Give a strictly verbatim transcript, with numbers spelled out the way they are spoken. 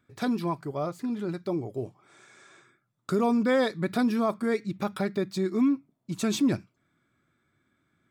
메탄중학교가 승리를 했던 거고 그런데 메탄중학교에 입학할 때쯤 이천십 년